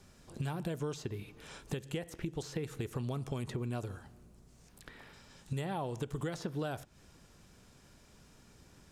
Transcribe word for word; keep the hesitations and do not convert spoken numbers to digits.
not diversity, that gets people safely from one point to another. Now, the progressive left